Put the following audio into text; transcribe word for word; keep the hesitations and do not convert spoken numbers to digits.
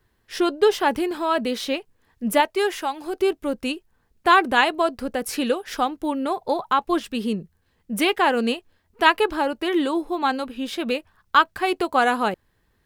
সদ্য স্বাধীন হওয়া দেশে জাতীয় সংহতির প্রতি তাঁর দায়বদ্ধতা ছিল সম্পূর্ণ ও আপোসবিহীন, যে কারণে তাঁকে ভারতের লৌহ মানব হিসেবে আখ্যায়িত করা হয়।